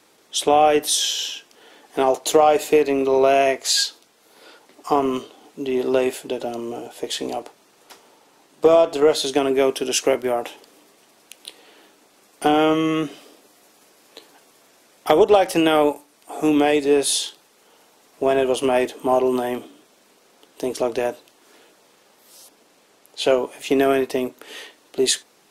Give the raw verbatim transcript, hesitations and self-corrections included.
slides, and I'll try fitting the legs on the lathe that I'm uh, fixing up, but the rest is gonna go to the scrapyard. Um, I would like to know who made this, when it was made, model name, things like that. So if you know anything, please